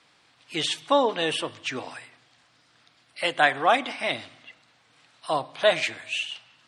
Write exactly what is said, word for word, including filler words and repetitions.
is fullness of joy. At thy right hand are pleasures